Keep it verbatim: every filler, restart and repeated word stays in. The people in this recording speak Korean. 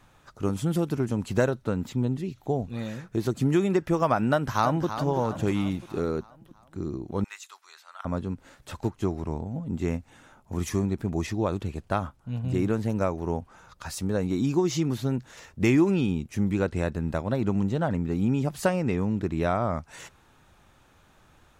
그런 순서들을 좀 기다렸던 측면들이 있고 네. 그래서 김종인 대표가 만난 다음부터 다음, 다음, 저희 다음, 어, 그 원내 지도부에서는 아마 좀 적극적으로 이제 우리 주호영 대표 모시고 와도 되겠다. 음흠. 이제 이런 생각으로 갔습니다. 이제 이것이 무슨 내용이 준비가 돼야 된다거나 이런 문제는 아닙니다. 이미 협상의 내용들이야.